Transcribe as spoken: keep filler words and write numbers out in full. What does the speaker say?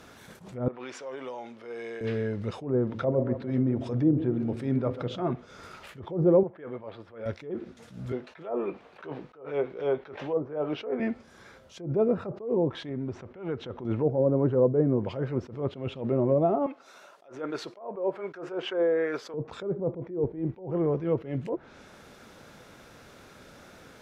ועל בריס אוילום וכולי, וכמה ביטויים מיוחדים שמופיעים דווקא שם, וכל זה לא מופיע בפרשת ויקל, וכלל כתבו על זה הראשונים, שדרך התורה, כשהיא מספרת שהקדוש ברוך הוא אמר למשה רבינו, ואחר כך מספרת שמשה רבינו אומר לעם, אז זה מסופר באופן כזה שחלק מהפרטים מופיעים פה, חלק מהפרטים מופיעים פה.